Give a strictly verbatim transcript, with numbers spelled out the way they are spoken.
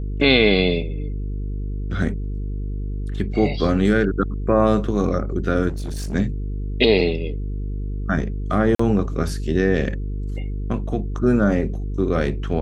ええ、はい。ヒップホップ、あの、いわゆるラッパーとかが歌うやつですね。ええ、はい。ああいう音楽が好きで、まあ、国内、国外問